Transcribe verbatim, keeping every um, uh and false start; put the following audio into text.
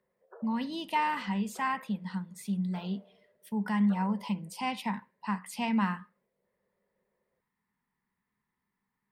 我依家喺沙田行善里，附近有停車場泊車嗎